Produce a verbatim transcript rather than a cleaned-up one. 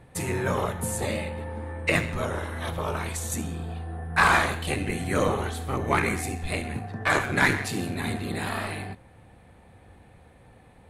The Lord said, Emperor of all I see, I can be yours for one easy payment of nineteen ninety-nine.